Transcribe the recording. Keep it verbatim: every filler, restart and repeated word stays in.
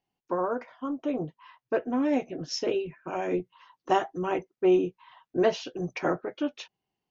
bird hunting, but now I can see how that might be misinterpreted.